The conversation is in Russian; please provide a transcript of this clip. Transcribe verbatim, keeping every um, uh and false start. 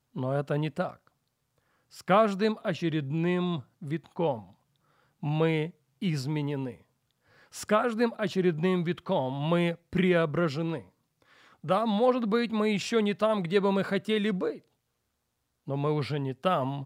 Но это не так. С каждым очередным витком мы изменены. С каждым очередным витком мы преображены. Да, может быть, мы еще не там, где бы мы хотели быть, но мы уже не там,